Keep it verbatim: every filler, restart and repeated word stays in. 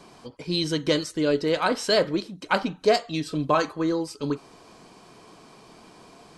he's against the idea. I said we could, I could get you some bike wheels and we